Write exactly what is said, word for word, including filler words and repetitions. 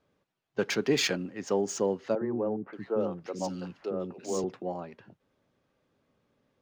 The tradition is also very well preserved among the Serbs worldwide.